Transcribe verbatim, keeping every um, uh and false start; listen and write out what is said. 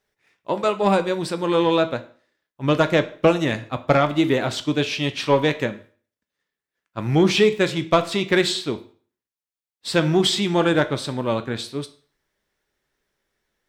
On byl Bohem, jemu se modlilo lépe. On byl také plně a pravdivě a skutečně člověkem. A muži, kteří patří Kristu, se musí modlit, jako se modlil Kristus.